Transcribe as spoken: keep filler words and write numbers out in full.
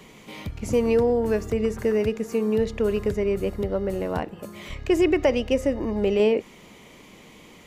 किसी new web series के ज़रिए, किसी न्यू स्टोरी के ज़रिए देखने को मिलने वाली है। किसी भी तरीके से मिले